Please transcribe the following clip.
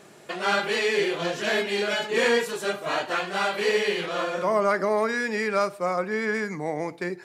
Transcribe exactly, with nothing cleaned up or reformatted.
Navire, j'ai mis le pied sur ce fatal navire. Dans la grande une, il a fallu monter.